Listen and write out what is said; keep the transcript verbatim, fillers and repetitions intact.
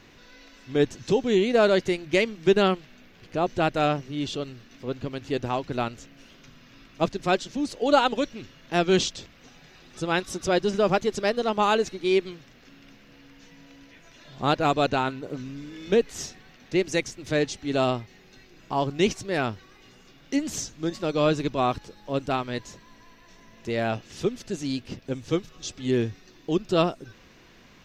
mit Tobi Rieder durch den Game-Winner. Ich glaube, da hat er, wie schon vorhin kommentiert, Haukeland auf den falschen Fuß oder am Rücken erwischt. Zum eins zu zwei. Düsseldorf hat hier zum Ende nochmal alles gegeben. Hat aber dann mit dem sechsten Feldspieler auch nichts mehr ins Münchner Gehäuse gebracht. Und damit der fünfte Sieg im fünften Spiel unter